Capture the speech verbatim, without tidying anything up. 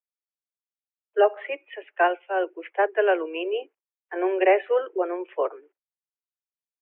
L'òxid s'escalfa al costat de l'alumini en un gresol o en un forn.